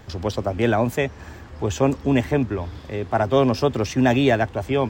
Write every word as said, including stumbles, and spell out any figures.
Por supuesto también la ONCE pues son un ejemplo eh, para todos nosotros y una guía de actuación.